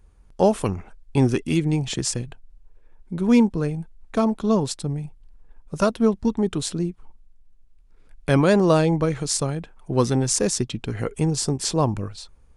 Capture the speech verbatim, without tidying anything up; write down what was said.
Often in the evening she said, "Gwynplaine, come close to me. That will put me to sleep." A man lying by her side was a necessity to her innocent slumbers.